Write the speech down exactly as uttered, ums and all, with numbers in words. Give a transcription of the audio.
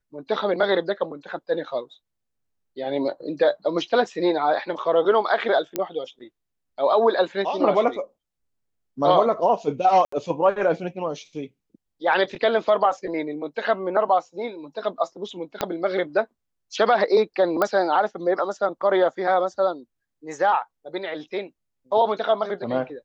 منتخب المغرب ده كان منتخب تاني خالص. يعني ما انت مش ثلاث سنين، احنا مخرجينهم اخر ألفين وواحد وعشرين او اول ألفين اه ما انا واتنين بقول وعشرين. لك ما انا بقول اه لك اه في ده فبراير ألفين واتنين وعشرين. يعني بتتكلم في اربع سنين، المنتخب من اربع سنين. المنتخب اصل بص، منتخب المغرب ده شبه ايه؟ كان مثلا عارف لما يبقى مثلا قريه فيها مثلا نزاع ما بين عيلتين، هو منتخب المغرب ده كان تمام. كده.